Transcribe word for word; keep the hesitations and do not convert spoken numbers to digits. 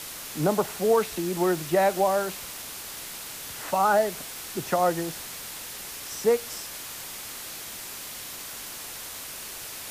Number four seed were the Jaguars. Five, the Chargers. Six,